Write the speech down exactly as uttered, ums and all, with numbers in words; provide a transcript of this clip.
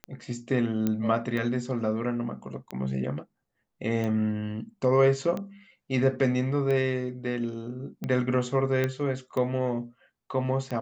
existe el material de soldadura, no me acuerdo cómo se llama, em, todo eso, y dependiendo de, del, del grosor de eso es cómo, cómo se